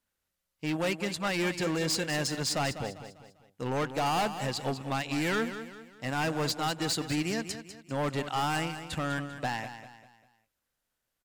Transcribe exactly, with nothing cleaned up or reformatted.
He awakens my ear to listen as a disciple. The Lord God has opened my ear, and I was not disobedient, nor did I turn back.